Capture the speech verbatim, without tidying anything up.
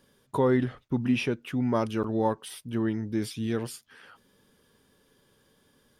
Coyle published two major works during these years.